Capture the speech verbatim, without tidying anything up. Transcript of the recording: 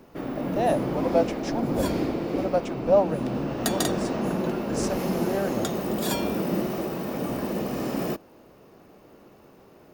And then, what about your trumpet? What about your bell ringing? What was the second malaria?